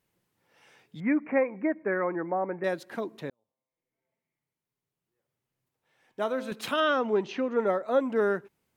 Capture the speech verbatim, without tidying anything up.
You can't get there on your mom and dad's coattail. Now, there's a time when children are under